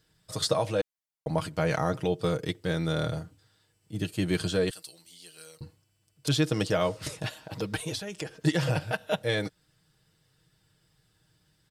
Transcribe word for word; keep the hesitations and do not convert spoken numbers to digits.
tachtigste aflevering mag ik bij je aankloppen. Ik ben uh, iedere keer weer gezegend om hier uh, te zitten met jou. Ja, dat ben je zeker. Ja, en